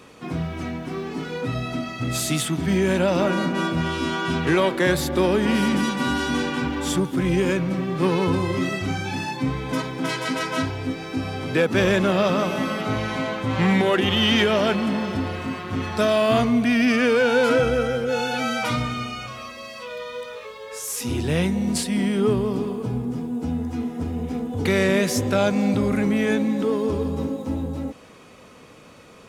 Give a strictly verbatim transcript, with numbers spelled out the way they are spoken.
Si supieran lo que estoy sufriendo, de pena morirían también. Silencio, que están durmiendo.